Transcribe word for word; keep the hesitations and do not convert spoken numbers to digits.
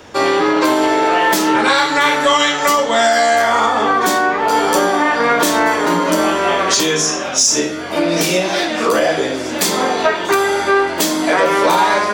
and I'm not going nowhere. Just sitting here grabbing at the flies.